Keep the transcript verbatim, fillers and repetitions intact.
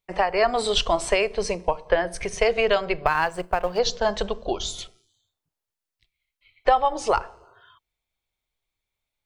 Apresentaremos os conceitos importantes que servirão de base para o restante do curso. Então vamos lá.